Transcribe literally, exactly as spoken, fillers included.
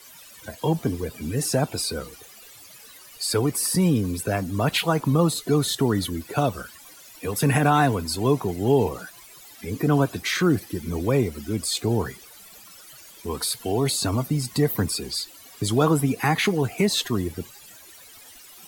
I opened with in this episode. So it seems that much like most ghost stories we cover, Hilton Head Island's local lore ain't gonna let the truth get in the way of a good story. We'll explore some of these differences, as well as the actual history of the